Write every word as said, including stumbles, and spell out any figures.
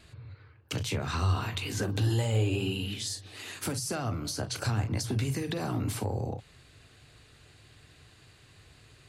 But your heart is ablaze. For some, such kindness would be their downfall.